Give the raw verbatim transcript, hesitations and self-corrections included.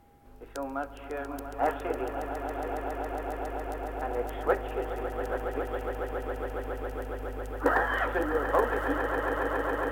So much um, acid in it, and it switches. So you're holding it.